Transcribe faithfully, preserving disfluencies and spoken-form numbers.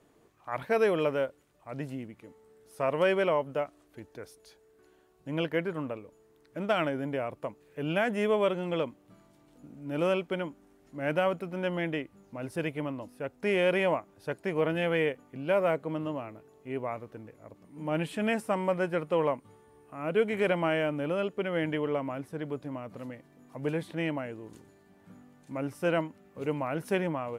അർഹതയുള്ളത് അതിജീവിക്കും. Survival of the fittest. നിങ്ങൾ കേട്ടിട്ടുണ്ടല്ലോ. എന്താണ് ഇതിൻ്റെ അർത്ഥം? എല്ലാ ജീവവർഗങ്ങളും നിലനിൽപ്പിനും മേധാവിത്വത്തിനും വേണ്ടി മത്സരിക്കുമെന്നും ശക്തിയേറിയവ ശക്തി കുറഞ്ഞവയെ ഇല്ലാതാക്കുമെന്നുമാണ് ഈ വാദത്തിൻ്റെ അർത്ഥം. മനുഷ്യനെ സംബന്ധിച്ചിടത്തോളം ആരോഗ്യകരമായ നിലനിൽപ്പിന് വേണ്ടിയുള്ള മത്സരബുദ്ധി മാത്രമേ അഭിലഷണീയമായതുള്ളൂ. മത്സരം ഒരു മാത്സര്യമാവ്